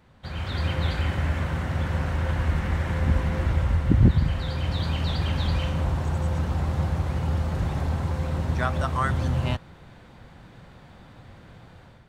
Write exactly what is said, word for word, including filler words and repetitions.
Drop the arms and hands.